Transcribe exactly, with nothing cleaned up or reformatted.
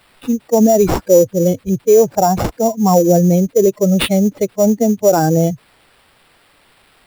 Chi come Aristotele e Teofrasto, ma ugualmente le conoscenze contemporanee.